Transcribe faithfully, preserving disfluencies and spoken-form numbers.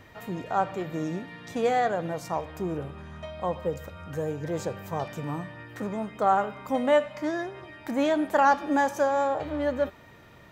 Fui à T V I, que era nessa altura ao pé da Igreja de Fátima, perguntar como é que podia entrar nessa vida.